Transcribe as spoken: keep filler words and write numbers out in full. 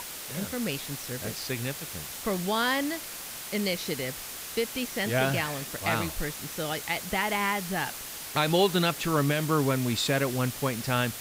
yeah. information service. That's significant. For one initiative, fifty cents yeah. a gallon for wow. every person. So I, I, that adds up. I'm old enough to remember when we said at one point in time,